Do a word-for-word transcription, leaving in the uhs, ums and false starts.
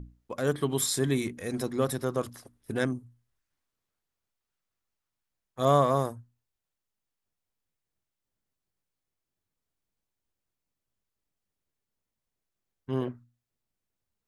وقالت له بص لي انت دلوقتي تقدر تنام. اه اه. مم.